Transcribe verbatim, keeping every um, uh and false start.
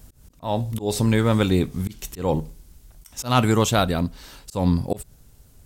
ja, då som nu en väldigt viktig roll. Sen hade vi då kedjan som